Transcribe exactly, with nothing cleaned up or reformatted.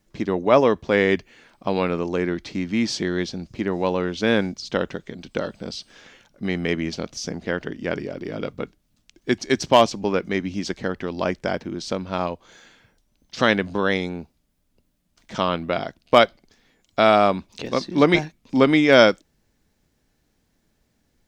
Peter Weller played on one of the later T V series, and Peter Weller's in Star Trek Into Darkness. I mean, maybe he's not the same character, yada, yada, yada, but it's it's possible that maybe he's a character like that who is somehow trying to bring Khan back. But um, let, let me back? let me uh,